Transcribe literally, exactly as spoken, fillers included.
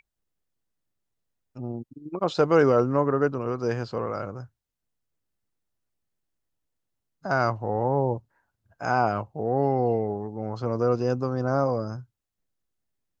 Mm, No sé, pero igual no creo que tu novio te deje solo, la verdad. Ajo, ajo, como se no te lo tienes dominado, ah.